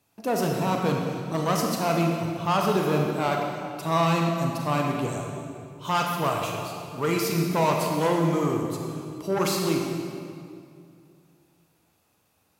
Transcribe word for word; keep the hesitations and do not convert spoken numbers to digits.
That doesn't happen unless it's having a positive impact time and time again. Hot flashes, racing thoughts, low moods, poor sleep.